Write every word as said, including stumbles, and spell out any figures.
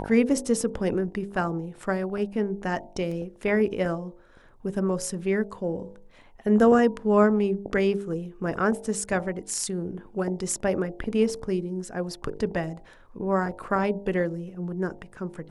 Grievous disappointment befell me, for I awakened that day very ill, with a most severe cold, and though I bore me bravely, my aunts discovered it soon, when, despite my piteous pleadings, I was put to bed, where I cried bitterly and would not be comforted.